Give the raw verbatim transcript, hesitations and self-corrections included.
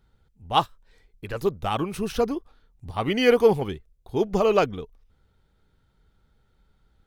বাহ, এটা তো দারুণ সুস্বাদু! ভাবিনি এরকম হবে। খুব ভালো লাগল।